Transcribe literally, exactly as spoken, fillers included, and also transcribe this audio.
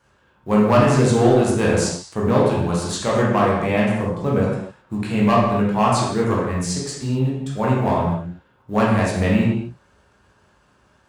When one is as old as this, for Milton was discovered by a band from Plymouth who came up the Neponset River in sixteen twenty-one, one has many